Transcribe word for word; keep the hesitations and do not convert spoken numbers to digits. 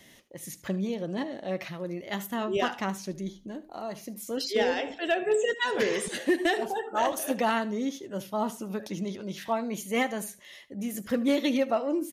Es ist Premiere, ne, äh, Caroline? Erster ja. Podcast für dich, ne? Oh, ich finde es so schön. Ja, ich bin ein bisschen nervös. Das brauchst du gar nicht. Das brauchst du wirklich nicht. Und ich freue mich sehr, dass diese Premiere hier bei uns